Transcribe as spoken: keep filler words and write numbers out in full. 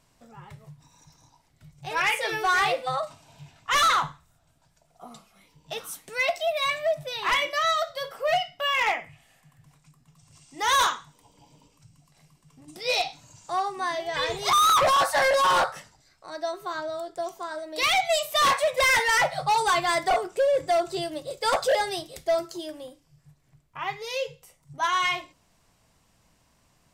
Survival. In survival? Oh! Oh my God. It's breaking everything. I know, the creeper. No. Blech. Oh my God. I need closer look. Oh, don't follow, don't follow me. Give me such a dad, oh my God, don't kill, don't kill me. Don't kill me. Don't kill me. I need my